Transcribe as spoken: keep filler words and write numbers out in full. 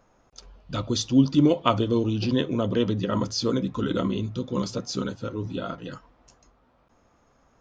Da quest'ultimo aveva origine una breve diramazione di collegamento con la stazione ferroviaria.